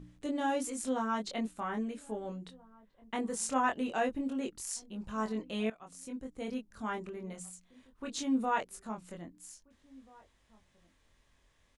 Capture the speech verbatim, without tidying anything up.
The nose is large and finely formed, and the slightly opened lips impart an air of sympathetic kindliness which invites confidence.